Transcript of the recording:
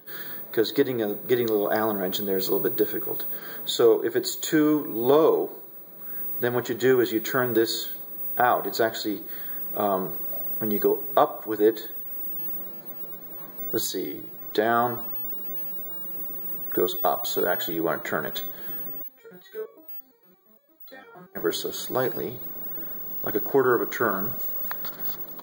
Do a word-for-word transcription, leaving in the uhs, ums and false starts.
because getting a getting a little Allen wrench in there is a little bit difficult. So if it's too low, then what you do is you turn this out. It's actually um, when you go up with it. Let's see, down goes up. So actually you want to turn it. Turn it to go down ever so slightly, like a quarter of a turn.